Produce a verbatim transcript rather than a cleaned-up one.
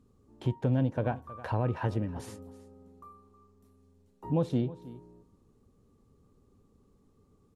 きっと何かが変わり始めます。もし